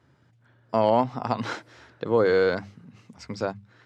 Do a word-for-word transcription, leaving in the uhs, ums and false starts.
Ja, han, det var ju, vad ska man säga,